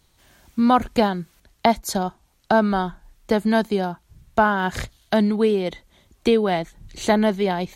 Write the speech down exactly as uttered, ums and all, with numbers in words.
Morgan, eto, yma, defnyddio, bach, yn wir, diwedd, llenyddiaeth.